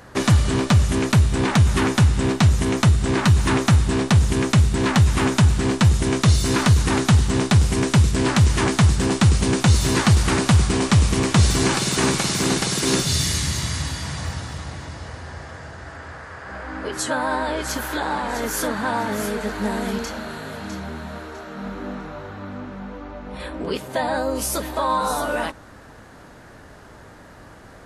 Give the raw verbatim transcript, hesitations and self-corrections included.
We try to fly so high that night. We fell so far.